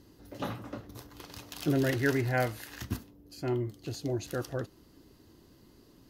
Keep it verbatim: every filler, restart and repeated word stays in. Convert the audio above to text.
And then right here we have some just more spare parts.